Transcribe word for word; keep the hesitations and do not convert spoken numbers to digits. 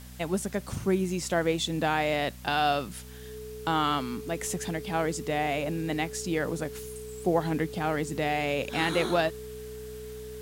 it was like a crazy starvation diet of um, like six hundred calories a day. And then the next year it was like four hundred calories a day. And it was